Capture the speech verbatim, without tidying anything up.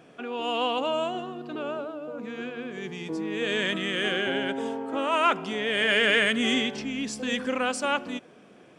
Красоты.